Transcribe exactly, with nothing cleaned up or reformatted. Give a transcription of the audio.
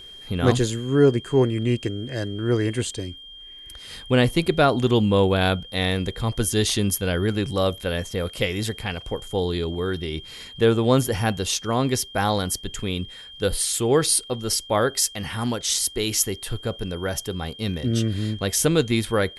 You know? Which is really cool and unique and, and really interesting. When I think about Little Moab and the compositions that I really loved, that I say, okay, these are kind of portfolio worthy, they're the ones that had the strongest balance between the source of the sparks and how much space they took up in the rest of my image. Mm-hmm. Like some of these were like,